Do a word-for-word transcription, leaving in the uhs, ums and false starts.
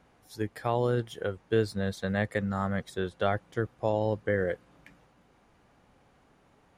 of the College of Business and Economics is Doctor Paul Barrett.